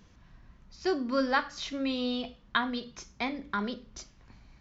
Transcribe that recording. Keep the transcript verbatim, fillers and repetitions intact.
Subbulakshmi, Amit and Amit.